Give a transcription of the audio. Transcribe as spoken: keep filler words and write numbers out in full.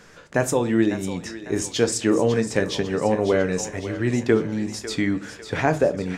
That's all you really need, is just your own intention, your own awareness, and you really don't need to, to have that many